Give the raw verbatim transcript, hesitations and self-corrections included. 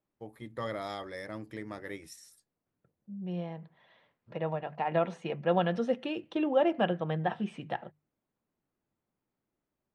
poquito agradable, era un clima gris. Bien, pero bueno, calor siempre. Bueno, entonces, ¿qué, qué lugares me recomendás visitar?